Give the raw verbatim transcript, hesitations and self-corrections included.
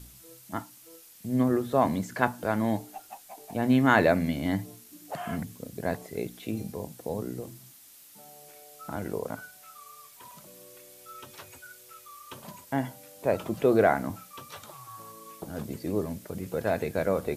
Ma non lo so, mi scappano gli animali a me, eh. Comunque, grazie del cibo, pollo. Allora. Eh, dai, tutto grano. Allora, di sicuro un po' di patate, carote,